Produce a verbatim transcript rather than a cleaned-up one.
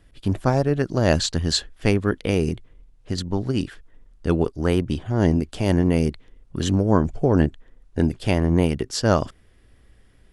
He confided at last to his favorite aide his belief that what lay behind the cannonade was more important than the cannonade itself.